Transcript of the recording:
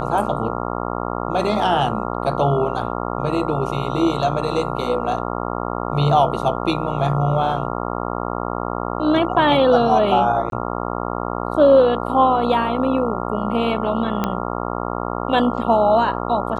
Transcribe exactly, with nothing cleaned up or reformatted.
ถ้าสมมติไม่ได้อ่านการ์ตูนอ่ะไม่ได้ดูซีรีส์แล้วไม่ได้เล่นเกมแล้วมีออกไปช้อปปิ้งบ้างไหมว่างๆไม่ไปเลออนยไลน์คือพอย้ายมาอยู่กรุงเทพแล้วมันมันท้ออ่ะออกไป